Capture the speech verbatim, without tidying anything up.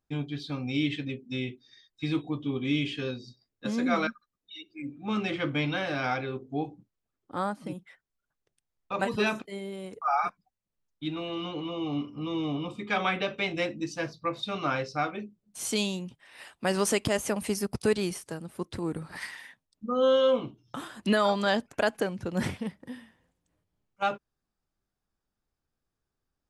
de nutricionistas, de, de fisiculturistas, essa galera Uhum. que, que maneja bem, né, a área do corpo, Ah, sim. para Mas poder aprender você. e não, não, não, não, não ficar mais dependente de certos profissionais, sabe? Sim. Mas você quer ser um fisiculturista no futuro? Não, Não, não é pra tanto, né?